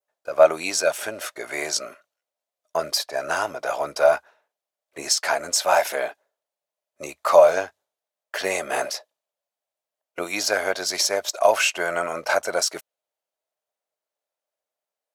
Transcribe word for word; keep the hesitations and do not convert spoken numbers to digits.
Da war Luisa fünf gewesen. Und der Name darunter ließ keinen Zweifel. Nicole Clement. Luisa hörte sich selbst aufstöhnen und hatte das Gefühl,